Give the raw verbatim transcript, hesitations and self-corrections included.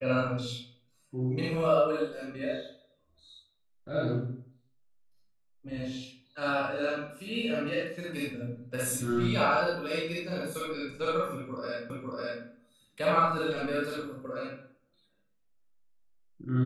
كلام وش. من هو أول الأنبياء؟ آدم. ماشي. آه الأم- في أنبياء كتير جدا، بس في مم. عدد قليل جدا اتذكر اتذكر في القرآن في القرآن. كم عدد الأنبياء اتذكر في القرآن؟